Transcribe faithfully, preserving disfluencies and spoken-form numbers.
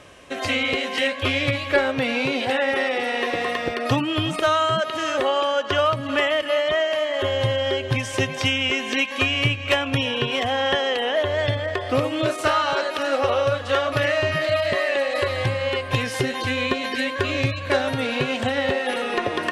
चीज की कमी है, तुम साथ हो जो मेरे, किस चीज की कमी है। तुम साथ हो जो मेरे, किस चीज की कमी है।